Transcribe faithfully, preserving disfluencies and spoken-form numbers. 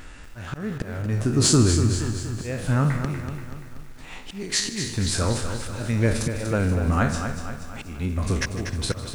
I hurried down into the saloon, there found me. He excused himself, having left me alone all night. He need not have troubled himself